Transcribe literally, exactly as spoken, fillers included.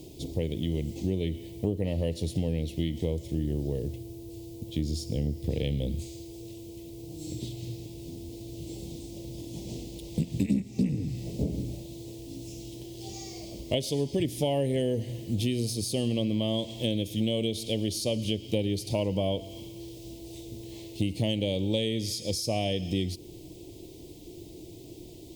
Just pray that you would really work in our hearts this morning as we go through your word. In Jesus' name we pray, amen. All right, so we're pretty far here in Jesus' Sermon on the Mount, and if you noticed, every subject that he has taught about, he kind of lays aside the